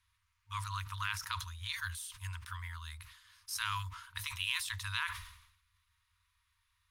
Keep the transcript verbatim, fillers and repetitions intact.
over like the last couple of years in the Premier League. So I think the answer to that